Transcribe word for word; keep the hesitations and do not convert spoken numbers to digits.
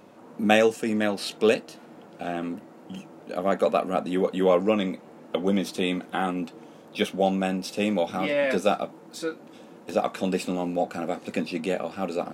male-female split. Um, have I got that right? That you you are running a women's team and just one men's team, or how yeah. does that? So is that a conditional on what kind of applicants you get, or how does that?